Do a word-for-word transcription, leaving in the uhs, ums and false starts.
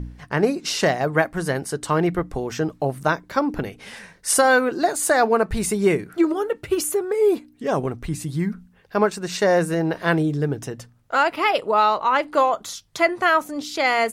And each share represents a tiny proportion of that company. So let's say I want a piece of you. You want a piece of me? Yeah, I want a piece of you. How much are the shares in Annie Limited? Okay, well, I've got ten thousand shares